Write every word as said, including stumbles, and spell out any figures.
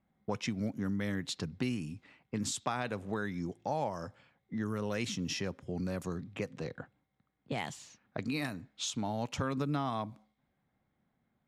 what you want your marriage to be, in spite of where you are, your relationship will never get there. Yes. Again, small turn of the knob,